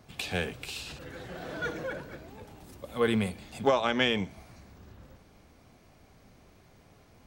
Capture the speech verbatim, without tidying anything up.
Cake. What do you mean? Well, I mean...